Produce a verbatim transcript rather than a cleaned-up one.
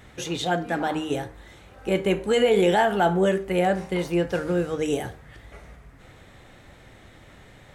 Y Santa María, que te puede llegar la muerte antes de otro nuevo día.